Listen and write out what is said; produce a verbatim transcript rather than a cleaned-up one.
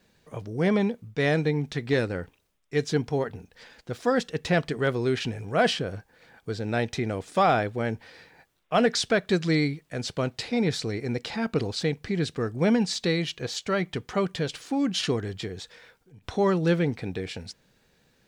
of women banding together, it's important. The first attempt at revolution in Russia was in nineteen oh five when, unexpectedly and spontaneously, in the capital, Saint Petersburg, women staged a strike to protest food shortages and poor living conditions.